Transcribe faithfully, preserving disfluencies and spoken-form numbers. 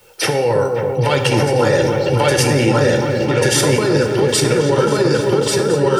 For Vikings land, Vikings land, the same way that puts in the work, the way that puts in the work.